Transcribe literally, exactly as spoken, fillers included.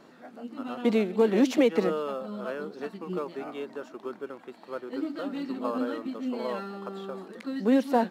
Bir göl üç metre. Rayon Respublikалық деңгейде şu göllerin festivali ödülse, Jumla rayonunda şoğa katışasın. Buyursa.